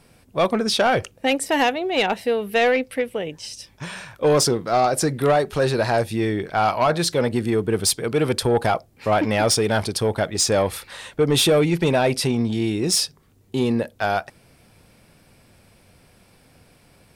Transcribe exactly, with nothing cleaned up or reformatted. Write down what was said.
Welcome to the show. Thanks for having me. I feel very privileged. Awesome. Uh, it's a great pleasure to have you. Uh, I'm just going to give you a bit of a, a bit of a talk up right now, so you don't have to talk up yourself. But Michelle, you've been eighteen years in uh,